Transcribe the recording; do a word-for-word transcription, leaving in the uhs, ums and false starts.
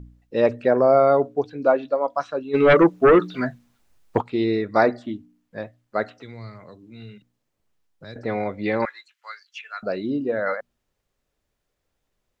é aquela oportunidade de dar uma passadinha no aeroporto, né? Porque vai que, né? Vai que tem uma, algum, né? Tem um avião ali que pode tirar da ilha.